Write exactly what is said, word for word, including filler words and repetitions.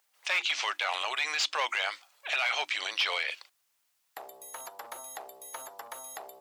Thank you for downloading this program, and I hope you enjoy it.